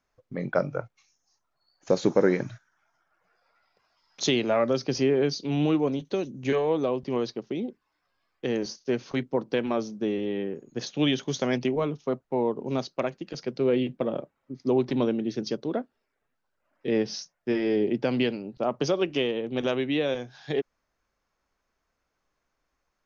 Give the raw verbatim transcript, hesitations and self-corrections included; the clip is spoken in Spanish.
Me encanta. Está súper bien. Sí, la verdad es que sí, es muy bonito. Yo la última vez que fui, este, fui por temas de, de estudios justamente igual, fue por unas prácticas que tuve ahí para lo último de mi licenciatura. Este, y también, a pesar de que me la vivía